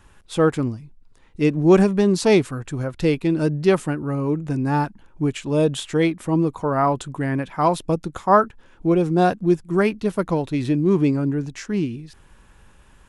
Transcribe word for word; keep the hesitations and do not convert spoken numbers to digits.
Certainly, it would have been safer to have taken a different road than that which led straight from the corral to Granite House, but the cart would have met with great difficulties in moving under the trees.